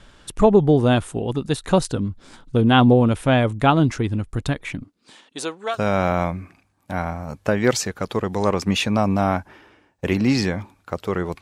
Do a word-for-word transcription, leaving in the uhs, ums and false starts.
It's probable, therefore, that this custom, though now more an affair of gallantry than of protection, is a... Та, та версия, которая была размещена на релизе, который вот